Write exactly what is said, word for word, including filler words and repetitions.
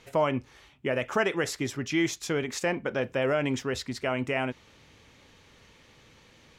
Fine, yeah, their credit risk is reduced to an extent, but their, their earnings risk is going down.